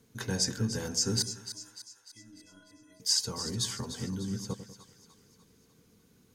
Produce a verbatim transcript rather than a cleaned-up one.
Classical dances, stories from Hindu mythology.